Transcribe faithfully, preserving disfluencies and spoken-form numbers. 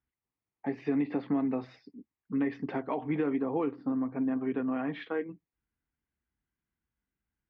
heißt es ja nicht, dass man das am nächsten Tag auch wieder wiederholt, sondern man kann ja einfach wieder neu einsteigen.